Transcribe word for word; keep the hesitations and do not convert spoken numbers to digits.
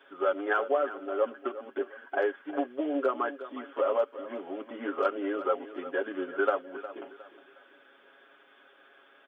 zamiakwazi nakamhlophe ukuthi ayisibubunga amachifu ababhiliva ukuthi izami yenza kuhle njalo ibenzela kuhle.